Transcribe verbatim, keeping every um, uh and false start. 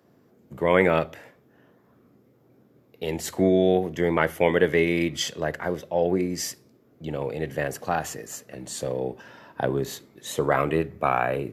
growing up, in school, during my formative age, like I was always, you know, in advanced classes. And so I was surrounded by